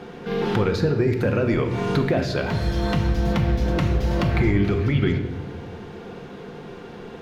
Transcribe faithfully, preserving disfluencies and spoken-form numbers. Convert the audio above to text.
Por hacer de esta radio tu casa. Que el dos mil veinte